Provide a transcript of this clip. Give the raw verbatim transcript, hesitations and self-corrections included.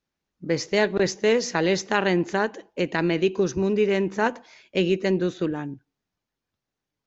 Besteak beste, salestarrentzat eta Medicus Mundirentzat egiten duzu lan.